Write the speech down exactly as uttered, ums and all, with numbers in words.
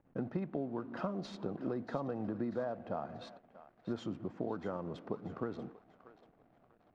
And people were constantly coming to be baptized. This was before John was put in prison.